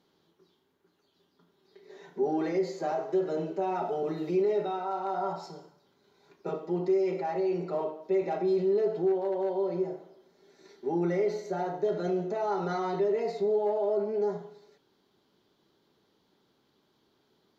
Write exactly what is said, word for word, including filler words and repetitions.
Volesse diventare polline vasa per poter care in coppe capille tuoi. Volesse diventare magre suona